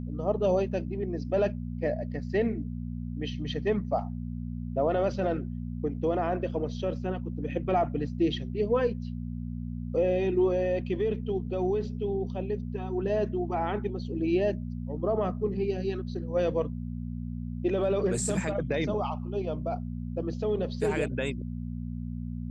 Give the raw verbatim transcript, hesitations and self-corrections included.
النهارده هوايتك دي بالنسبه لك ك- كسن مش مش هتنفع. لو انا مثلا كنت وانا عندي خمستاشر سنه كنت بحب العب بلاي ستيشن، دي هوايتي. آه، الو- كبرت واتجوزت وخلفت اولاد وبقى عندي مسؤوليات، عمرها ما هتكون هي هي نفس الهوايه برضه، الا بقى لو بس في انسان حاجات بقى مش دايمه، سوي عقليا بقى، ده مش سوي في نفسيا. حاجات دايمه